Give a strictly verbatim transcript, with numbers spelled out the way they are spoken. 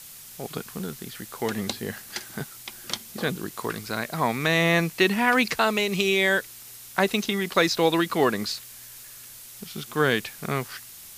Hold it. What are these recordings here? These aren't the recordings I... Oh, man. Did Harry come in here? I think he replaced all the recordings. This is great. Oh,